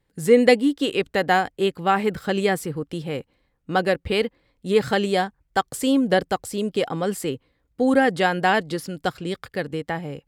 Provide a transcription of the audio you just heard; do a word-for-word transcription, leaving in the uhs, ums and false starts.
زندگی کی ابتدا ایک واحد خلیہ سے ہوتی ہے مگر پھر یہ خلیہ تقسیم در تقسیم کے عمل سے پورا جاندار جسم تخلیق کر دیتا ہے ۔